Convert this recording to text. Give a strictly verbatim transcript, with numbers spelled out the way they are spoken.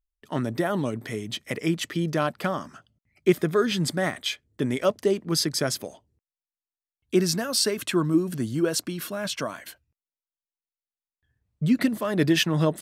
on the download page at H P dot com. If the versions match, then the update was successful. It is now safe to remove the U S B flash drive. You can find additional help